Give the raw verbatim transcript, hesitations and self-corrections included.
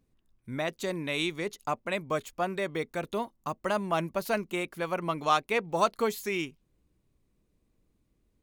ਮੈਂ ਚੇਨਈ ਵਿੱਚ ਆਪਣੇ ਬਚਪਨ ਦੇ ਬੇਕਰ ਤੋਂ ਆਪਣਾ ਮਨਪਸੰਦ ਕੇਕ ਫ਼ਲੇਵਰ ਮੰਗਵਾ ਕੇ ਬਹੁਤ ਖੁਸ਼ ਸੀ।